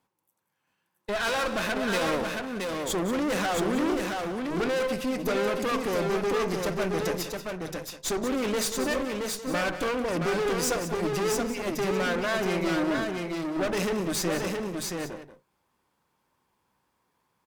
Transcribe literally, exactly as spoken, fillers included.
e alarba hande o so wuli ha wuli ha wuli wuleki ki tolloto ko dogoroji capanɗe tati so ɓuuri lestude ma tonga e dogoroji sappo e jeeɗiɗi ete ma naage waɗa hendu seeɗa